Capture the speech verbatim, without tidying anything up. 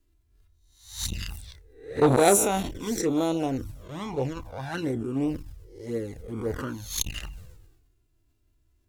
Ebaasa ntoma nan wɔn bɔ ho ɔha na aduonu yɛ ɛdɔkron.